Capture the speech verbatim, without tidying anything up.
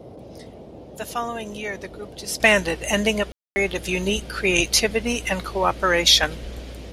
The following year the group disbanded, ending a period of unique creativity and cooperation.